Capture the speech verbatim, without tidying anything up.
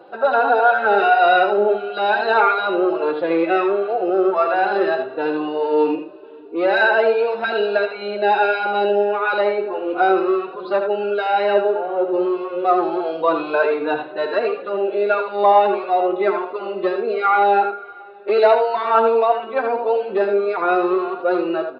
آباؤهم لا يعلمون شيئا ولا يهتدون. يا أيها الذين آمنوا عليكم أنفسكم لا يضركم من ضل إذا اهتديتم إلى الله مرجعكم جميعا إلى الله مرجعكم جميعا فينبئكم